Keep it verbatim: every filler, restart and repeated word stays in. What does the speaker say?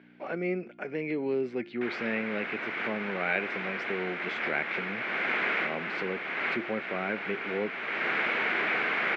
I mean, I think it was like you were saying, like it's a fun ride. It's a nice little distraction. Um, so like two point five, well,